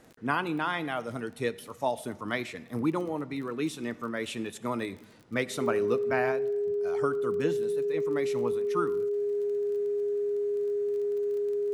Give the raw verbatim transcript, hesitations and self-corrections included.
ninety-nine out of the one hundred tips are false information, and we don't want to be releasing information that's going to make somebody look bad, uh, hurt their business if the information wasn't true.